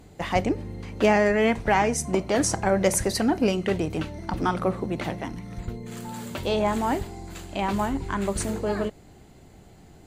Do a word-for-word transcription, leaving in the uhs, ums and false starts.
দেখাই দিম ইয়াৰে প্ৰাইস ডিটেইলছ আৰু ডেসক্ৰিপচনত লিংকটো দি দিম আপোনালোকৰ সুবিধাৰ কাৰণে এয়া মই এয়া মই আনবক্সিং কৰিবলৈ